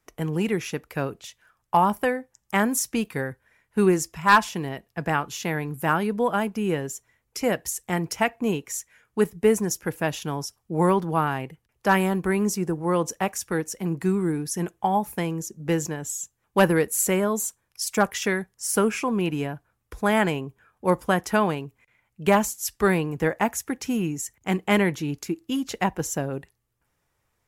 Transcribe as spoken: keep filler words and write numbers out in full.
and leadership coach, author, and speaker who is passionate about sharing valuable ideas, tips, and techniques with business professionals worldwide. Diane brings you the world's experts and gurus in all things business. Whether it's sales, structure, social media, planning, or plateauing, guests bring their expertise and energy to each episode.